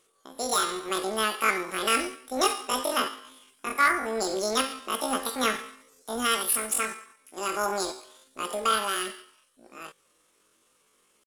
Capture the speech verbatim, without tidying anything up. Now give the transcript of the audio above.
cái dạng mà chúng ta cần phải nắm. Thứ nhất đó chính là nó có một nguyên nhiệm duy nhất, đó chính là khác nhau. Thứ hai là song song, nghĩa là vô nhiệm. Và thứ ba là